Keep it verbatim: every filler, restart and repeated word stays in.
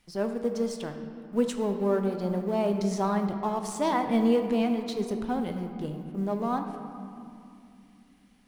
over the district, which were worded in a way designed to offset any advantage his opponent had gained from the lawn firm.